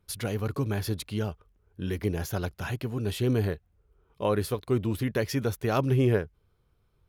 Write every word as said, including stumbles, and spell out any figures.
Driver کو message کیا لیکن ایسا لگتا ہے کہ وہ نشے میں ہے اور اس وقت کوئی دوسری ٹیکسی دستیاب نہیں ہے۔